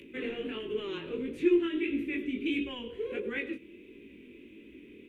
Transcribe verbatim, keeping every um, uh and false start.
Over two hundred fifty people have registered.